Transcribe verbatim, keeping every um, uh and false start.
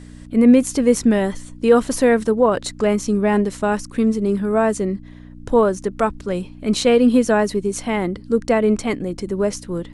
In the midst of this mirth, the officer of the watch, glancing round the fast crimsoning horizon, paused abruptly, and shading his eyes with his hand, looked out intently to the westward.